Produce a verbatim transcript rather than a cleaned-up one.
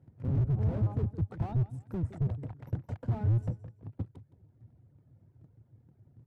Du kannst, du kannst.